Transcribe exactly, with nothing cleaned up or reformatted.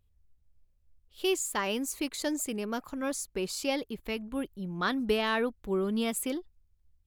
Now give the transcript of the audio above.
সেই science fiction চিনেমাখনৰ special ইফেক্টবোৰ ইমান বেয়া আৰু পুৰণি আছিল।